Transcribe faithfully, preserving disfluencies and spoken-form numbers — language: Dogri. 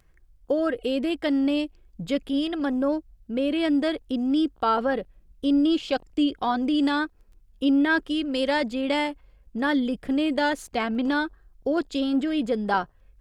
होर एह्दे कन्नै जकीन मन्नो मेरे अंदर इन्नी पावर इन्नी शक्ति औंदी ना इन्ना कि मेरा जेह्ड़ा ऐ ना लिखने दा स्टैमिना ओह् चेंज होई जंदा।